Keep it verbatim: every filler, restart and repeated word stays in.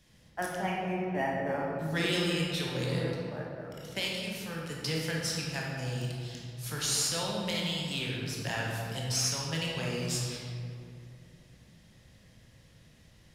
Uh, thank you, Sandra. Really enjoyed it. Real pleasure. Thank you for the difference you have made for so many years, Bev, in so many ways.